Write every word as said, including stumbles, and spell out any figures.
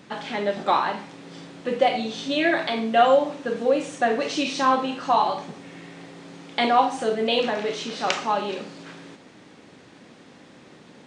a ken of God, but that ye hear and know the voice by which ye shall be called, and also the name by which he shall call you.